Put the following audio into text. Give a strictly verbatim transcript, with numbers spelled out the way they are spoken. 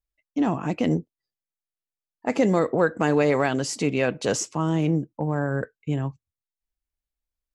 you know, I can, I can work my way around the studio just fine, or, you know,